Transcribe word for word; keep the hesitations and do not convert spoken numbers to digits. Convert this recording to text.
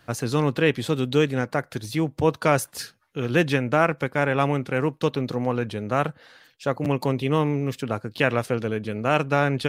la sezonul trei, episodul doi din Atac Târziu, podcast legendar pe care l-am întrerupt tot într-un mod legendar și acum îl continuăm, nu știu dacă chiar la fel de legendar, dar